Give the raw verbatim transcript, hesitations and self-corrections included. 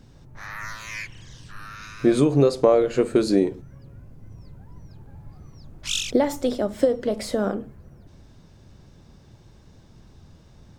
Wir suchen das Magische für Sie. Lass dich auf Philplex hören.